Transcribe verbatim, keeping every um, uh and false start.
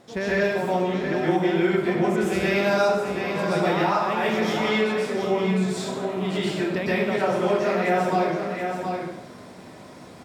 Chef von Jogi Löw, dem Bundestrainer, über Jahre eingespielt und ich denke, dass Deutschland erstmal